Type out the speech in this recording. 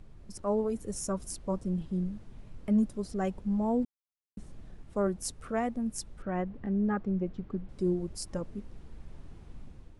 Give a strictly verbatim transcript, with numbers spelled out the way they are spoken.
was always a soft spot in him, and it was like mold, for it spread and spread, and nothing that you could do would stop it.